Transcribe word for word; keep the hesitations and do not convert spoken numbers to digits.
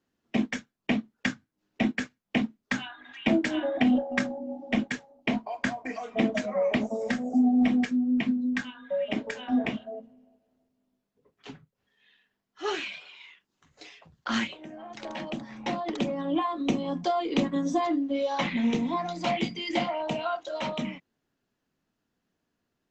Ay. Estoy bien encendida, me dejaron solita y se bebió todo.